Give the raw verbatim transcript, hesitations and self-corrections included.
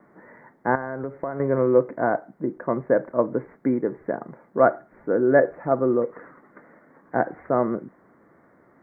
And we're finally going to look at the concept of the speed of sound. Right, so let's have a look at some